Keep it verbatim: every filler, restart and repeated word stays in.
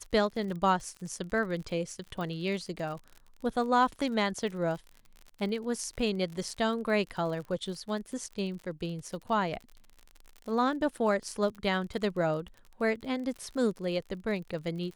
It's built in the Boston suburban taste of twenty years ago, with a lofty mansard roof, and it was painted the stone-gray color which was once esteemed for being so quiet. The lawn before it sloped down to the road, where it ended smoothly at the brink of a neat